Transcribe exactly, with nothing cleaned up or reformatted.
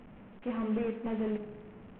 कि हम भी इतना जल्दी